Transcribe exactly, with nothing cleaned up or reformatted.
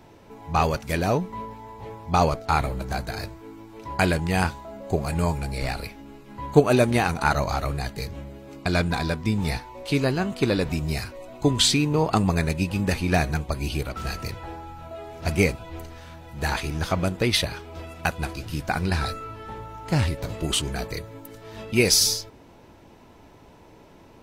Bawat galaw, bawat araw na dadaan. Alam niya kung ano ang nangyayari. Kung alam niya ang araw-araw natin, alam na alam din niya, kilalang kilala din niya kung sino ang mga nagiging dahilan ng paghihirap natin. Again, dahil nakabantay siya at nakikita ang lahat, kahit ang puso natin. Yes,